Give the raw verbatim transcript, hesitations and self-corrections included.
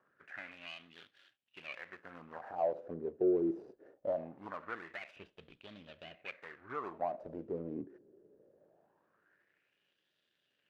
turning on your, you know, everything in your house and your voice. And, you know, really that's just the beginning of that. What they really want to be doing